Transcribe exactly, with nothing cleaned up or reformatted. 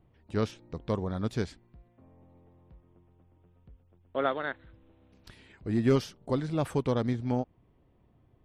Josh, doctor, buenas noches. Hola, buenas. Oye, Josh, ¿cuál es la foto ahora mismo